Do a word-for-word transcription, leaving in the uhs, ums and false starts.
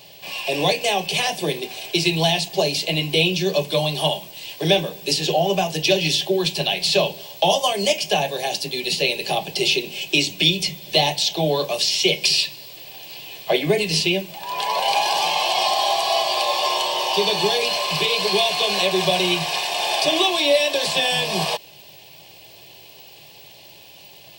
And right now, Catherine is in last place and in danger of going home. Remember, this is all about the judges' scores tonight. So all our next diver has to do to stay in the competition is beat that score of six. Are you ready to see him? Give a great big welcome, everybody, to Louie Anderson.